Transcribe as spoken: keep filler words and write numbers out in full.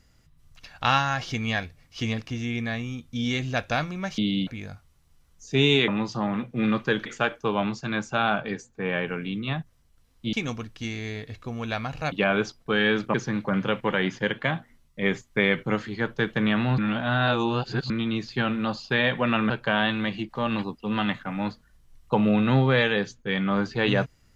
Ah, genial. Genial que lleguen ahí. Y es la TAM, me imagino. Y, sí, vamos a un, un hotel, exacto, vamos en esa este, aerolínea. Y sí, no, porque es como la más rápida. Ya después que se encuentra por ahí cerca. Este, pero fíjate, teníamos una duda desde un inicio, no sé, bueno, al menos acá en México nosotros manejamos como un Uber, este, no decía ya